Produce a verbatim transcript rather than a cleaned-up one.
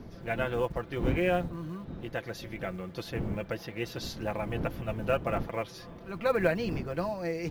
ganás los dos partidos que quedan uh-huh. y estás clasificando. Entonces me parece que esa es la herramienta fundamental para aferrarse. Lo clave es lo anímico, ¿no? Eh,